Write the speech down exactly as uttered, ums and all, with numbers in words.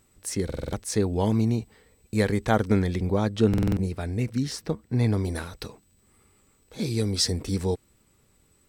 ragazze e uomini, il ritardo nel linguaggio non veniva né visto né nominato. E io mi sentivo